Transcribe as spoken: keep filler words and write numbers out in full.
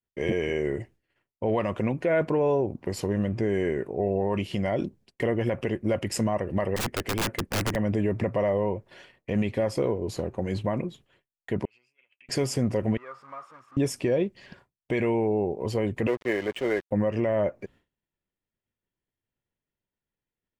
Eh, o bueno, que nunca he probado, pues obviamente, o original, creo que es la, per- la pizza mar- margarita, que es la que prácticamente yo he preparado en mi casa, o sea, con mis manos, que pues es de las pizzas, entre comillas, más sencillas que hay, pero, o sea, creo que el hecho de comerla